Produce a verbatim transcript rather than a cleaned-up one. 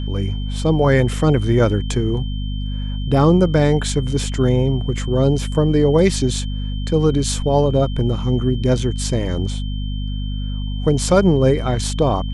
some way in front of the other two, down the banks of the stream which runs from the oasis till it is swallowed up in the hungry desert sands, when suddenly I stopped